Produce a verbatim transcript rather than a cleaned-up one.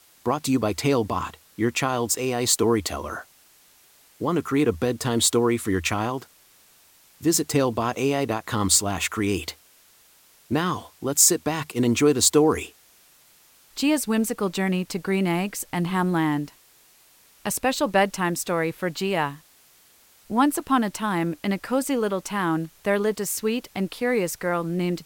Brought to you by Talebot, your child's A I storyteller. Want to create a bedtime story for your child? Visit talebot A I dot com slash create. Now, let's sit back and enjoy the story. Gia's Whimsical Journey to Green Eggs and Hamland. A special bedtime story for Gia. Once upon a time, in a cozy little town, there lived a sweet and curious girl named